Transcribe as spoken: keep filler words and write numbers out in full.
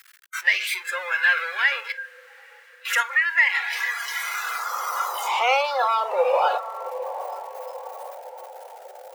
makes you go another way. Don't do that. Hang on to one.